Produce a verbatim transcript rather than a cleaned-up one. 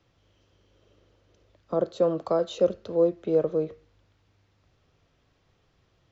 артем качер твой первый